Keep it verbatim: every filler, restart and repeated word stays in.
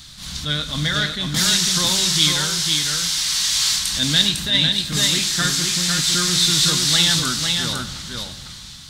The American Clean Pro Heater, heater, and many thanks many to Elite Carpet Cleaning Services of Lambertville.